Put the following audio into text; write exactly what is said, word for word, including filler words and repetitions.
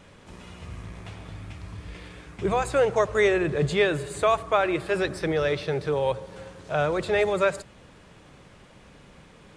We've also incorporated AGEA's soft body physics simulation tool, uh, which enables us to